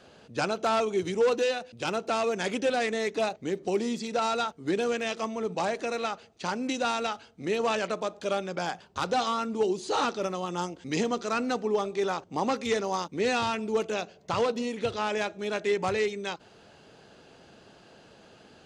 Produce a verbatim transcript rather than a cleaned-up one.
ජනතාවගේ විරෝධය ජනතාව නැගිටලා එන එක මේ පොලිසිය දාලා වෙන වෙන එකම් වල බය කරලා ඡන්දි දාලා මේවා යටපත් කරන්න බෑ. අද ආණ්ඩුව උත්සාහ කරනවා නම් මෙහෙම කරන්න පුළුවන් කියලා මම කියනවා. මේ ආණ්ඩුවට තව දීර්ඝ කාලයක් මේ රටේ බලයේ ඉන්න